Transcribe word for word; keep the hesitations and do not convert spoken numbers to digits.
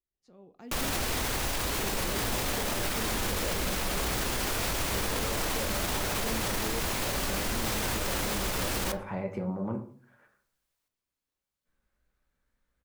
So I في حياتي عموما.